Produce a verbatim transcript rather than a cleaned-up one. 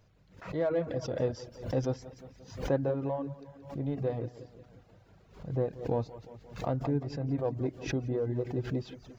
A R M as a as, as a standalone unit that has that was until recently public should be a relatively